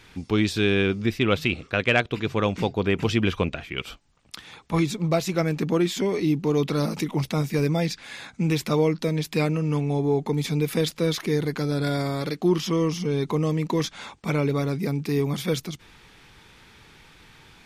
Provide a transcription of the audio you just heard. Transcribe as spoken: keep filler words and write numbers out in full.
pois, eh, dicilo así, calquer acto que fora un foco de posibles contagios. Pois basicamente por iso e por outra circunstancia ademais desta volta neste ano non houbo comisión de festas que recadara recursos económicos para levar adiante unhas festas.